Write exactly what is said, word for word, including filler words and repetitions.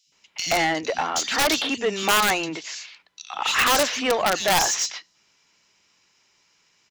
and um, try to keep in mind uh, how to feel our best